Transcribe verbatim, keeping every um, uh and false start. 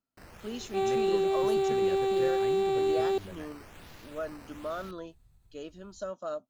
Please retreat only to the afternoon when Dumanli gave himself up